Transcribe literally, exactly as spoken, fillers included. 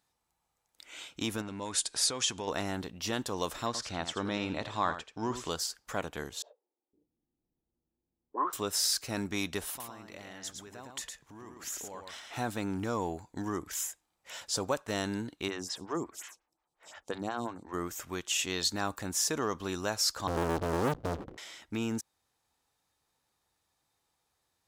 Even the most sociable and gentle of house cats remain at heart ruthless predators. Ruthless can be defined as without ruth, or having no ruth. So what then is ruth? The noun ruth, which is now considerably less common, means